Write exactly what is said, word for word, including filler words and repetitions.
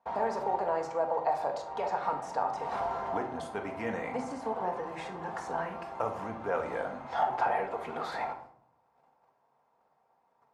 There is an organized rebel effort. Get a hunt started. Witness the beginning. This is what revolution looks like. Of rebellion. I'm tired of losing.